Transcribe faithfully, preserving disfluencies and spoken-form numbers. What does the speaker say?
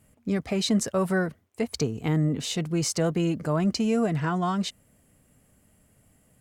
your patient's over fifty, and should we still be going to you, and how long? Sh-